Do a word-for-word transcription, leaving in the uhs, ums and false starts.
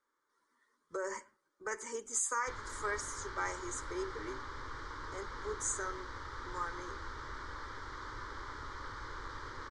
But, but he decided first to buy his bakery and put some money